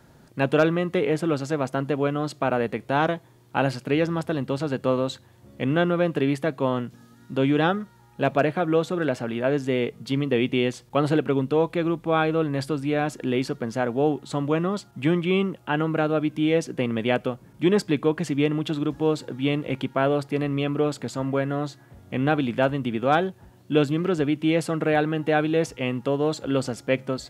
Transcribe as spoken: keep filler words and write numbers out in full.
Naturalmente, eso los hace bastante buenos para detectar a las estrellas más talentosas de todos. En una nueva entrevista con Doyuram, la pareja habló sobre las habilidades de Jimin de B T S. Cuando se le preguntó qué grupo idol en estos días le hizo pensar, wow, ¿son buenos?, Yoonjin ha nombrado a B T S de inmediato. Yoon explicó que si bien muchos grupos bien equipados tienen miembros que son buenos en una habilidad individual, los miembros de B T S son realmente hábiles en todos los aspectos.